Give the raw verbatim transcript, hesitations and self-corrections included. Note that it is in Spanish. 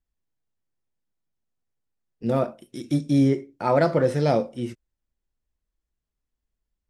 No, y, y, y ahora por ese lado, y